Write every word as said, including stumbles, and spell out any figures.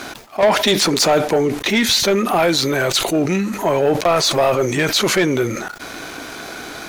Auch die zum Zeitpunkt tiefsten Eisenerzgruben Europas waren hier zu finden.